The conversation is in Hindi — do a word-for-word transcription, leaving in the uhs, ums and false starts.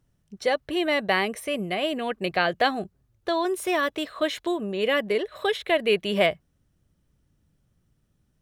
जब भी मैं बैंक से नए नोट निकालता हूँ तो उनसे आती खुशबू मेरा दिल खुश कर देती है।